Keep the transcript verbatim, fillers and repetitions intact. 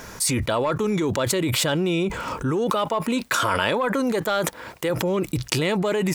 सिटां वांटून घेवपाच्या रिक्षांनी लोक आपापली खाणांय वांटून घेतात तें पळोवन इतलें बरें दिसता.